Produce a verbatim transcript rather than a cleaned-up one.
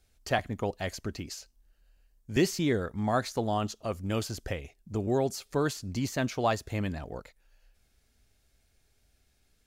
technical expertise. This year marks the launch of Gnosis Pay, the world's first decentralized payment network.